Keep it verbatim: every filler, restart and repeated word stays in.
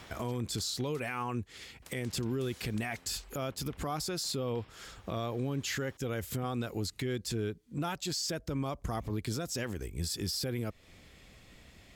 own to slow down and to really connect uh, to the process. So uh, one trick that I found that was good to not just set them up properly, because that's everything, is, is setting up